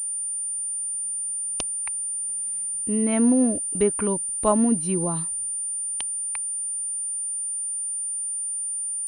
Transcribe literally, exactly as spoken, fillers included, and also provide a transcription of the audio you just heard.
Nnemu beklok pɔ́ mu jiwa.